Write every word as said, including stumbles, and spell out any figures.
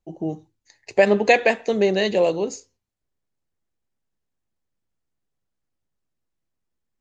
Pernambuco. Que Pernambuco é perto também, né, de Alagoas?